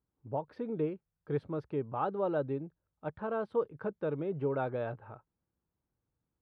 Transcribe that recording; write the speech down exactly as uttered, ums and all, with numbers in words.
Boxing day, Christmas के बाद वाला दिन, अठारह सौ इकहत्तर में जोड़ा गया था।